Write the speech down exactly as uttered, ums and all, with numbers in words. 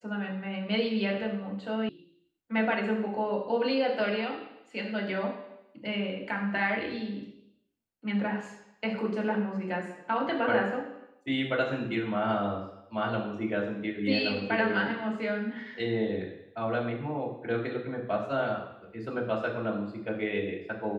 Eso también me me divierte mucho y me parece un poco obligatorio, siendo yo, eh, cantar y mientras escucho las músicas. ¿A vos te pasa Para eso? sí, para sentir más más la música, sentir bien la Sí, música, para y más emoción. eh, ahora mismo creo que lo que me pasa, eso me pasa con la música que sacó